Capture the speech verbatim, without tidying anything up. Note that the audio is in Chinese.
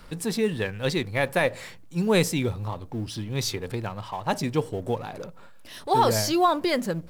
这些人，而且你看在因为是一个很好的故事，因为写得非常的好，他其实就活过来了。我好希望变成